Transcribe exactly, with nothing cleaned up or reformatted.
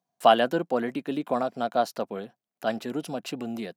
फाल्यां तर पॉलिटिकली कोणाक नाका आसता पळय, तांचेरूच मातशी बंदी येत.